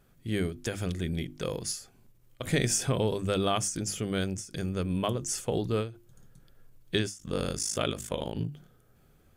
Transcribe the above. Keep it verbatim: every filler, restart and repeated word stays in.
you definitely need those. Okay, so the last instrument in the mullets folder is the xylophone.